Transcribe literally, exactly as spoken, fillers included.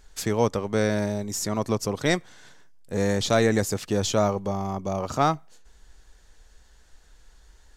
פירות, הרבה ניסיונות לא צולחים. שי אליאס הפקיע שער בערכה.